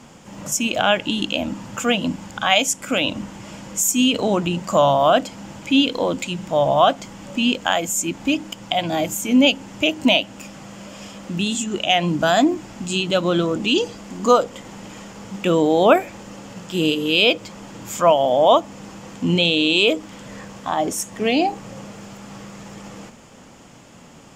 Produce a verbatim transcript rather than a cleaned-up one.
C R E M, cream, ice cream. C O D, cod. P O T, pot. P I C, pic. N I C, nick, picnic. B U N, bun. G O O D, good. Door, gate, frog, nail, ice cream,